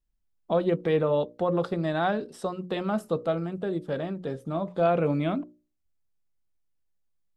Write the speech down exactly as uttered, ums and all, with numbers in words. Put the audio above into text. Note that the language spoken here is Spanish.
Oye, pero por lo general son temas totalmente diferentes, ¿no? Cada reunión.